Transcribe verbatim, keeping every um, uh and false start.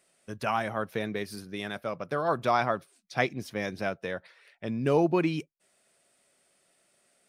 the diehard fan bases of the N F L, but there are diehard Titans fans out there, and nobody